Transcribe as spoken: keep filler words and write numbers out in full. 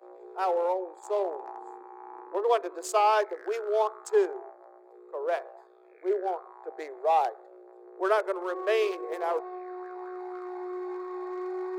our own souls. We're going to decide that we want to correct. We want to be right. We're not going to remain in our